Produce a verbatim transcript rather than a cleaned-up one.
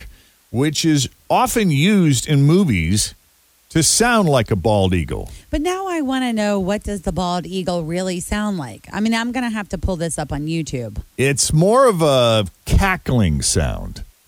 which is often used in movies to sound like a bald eagle. But now I want to know, what does the bald eagle really sound like? I mean, I'm going to have to pull this up on YouTube. It's more of a cackling sound.